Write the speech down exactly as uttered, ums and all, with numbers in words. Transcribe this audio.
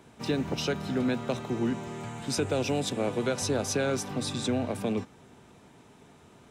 tiennent pour chaque kilomètre parcouru. Tout cet argent sera reversé à C A S Transfusion afin de